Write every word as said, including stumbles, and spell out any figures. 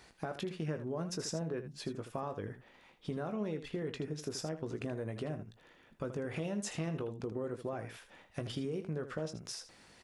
After he had once ascended to the Father, he not only appeared to his disciples again and again, but their hands handled the word of life, and he ate in their presence.